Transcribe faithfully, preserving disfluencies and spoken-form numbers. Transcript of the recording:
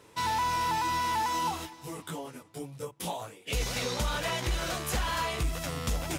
We're gonna boom the party. If you wanna do time, if you want